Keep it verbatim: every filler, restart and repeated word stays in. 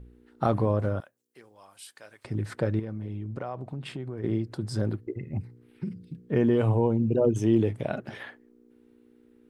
Agora, eu acho, cara, que ele ficaria meio bravo contigo aí, tu dizendo que ele errou em Brasília, cara.